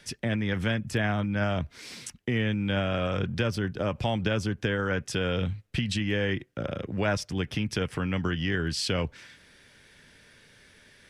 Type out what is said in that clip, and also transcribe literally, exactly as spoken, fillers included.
and the event down uh, in uh, Desert uh, Palm Desert there at uh, P G A uh, West La Quinta for a number of years. So